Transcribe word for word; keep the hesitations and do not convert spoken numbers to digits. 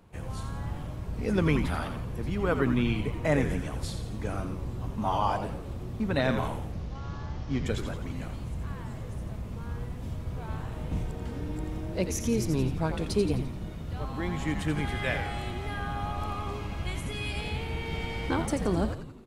In the meantime, if you ever need anything else, a gun, a mod, even ammo, you just let me know. Excuse me, Proctor Tegan. What brings you to me today? I'll take a look.